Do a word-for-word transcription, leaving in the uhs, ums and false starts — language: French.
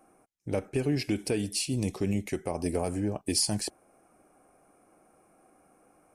La perruche de Tahiti n'est connue que par des gravures et cinq spécimens.